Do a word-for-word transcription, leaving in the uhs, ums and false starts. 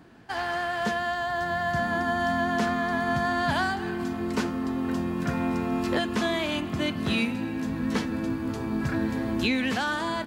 To think that you, you lied.